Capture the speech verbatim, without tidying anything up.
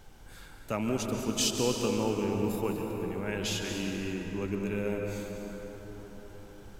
тому, что хоть что-то новое выходит, понимаешь? И благодаря